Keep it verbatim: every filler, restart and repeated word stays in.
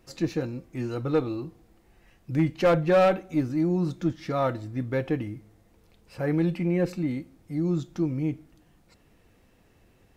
station is available, the charger is used to charge the battery, simultaneously used to meet